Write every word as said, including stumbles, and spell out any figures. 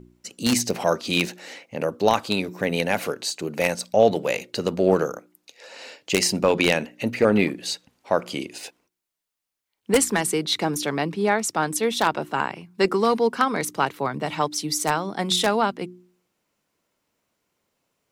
east of Kharkiv and are blocking Ukrainian efforts to advance all the way to the border. Jason Beaubien, N P R News, Kharkiv. This message comes from N P R sponsor Shopify, the global commerce platform that helps you sell and show up